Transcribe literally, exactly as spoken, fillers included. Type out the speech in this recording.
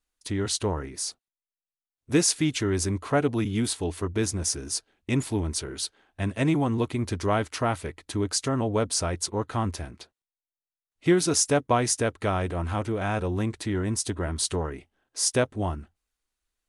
to your stories. This feature is incredibly useful for businesses, influencers, and anyone looking to drive traffic to external websites or content. Here's a step-by-step guide on how to add a link to your Instagram story. Step one.